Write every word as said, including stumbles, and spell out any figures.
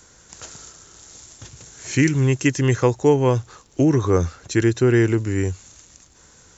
фильм никиты михалкова урга территория любви